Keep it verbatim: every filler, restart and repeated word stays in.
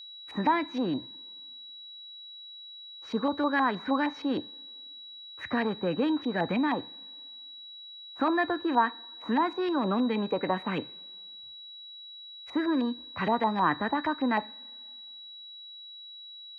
すなわち、仕事が忙しい、疲れて元気が出ない。そんな時は、スナジーを飲んでみてください。すぐに体が温かくなって、